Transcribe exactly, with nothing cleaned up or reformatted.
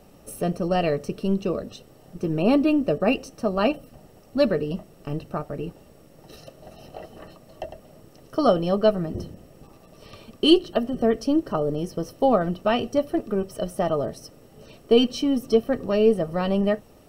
sent a letter to King George demanding the right to life, liberty, and property. Colonial government. Each of the thirteen colonies was formed by different groups of settlers. They chose different ways of running their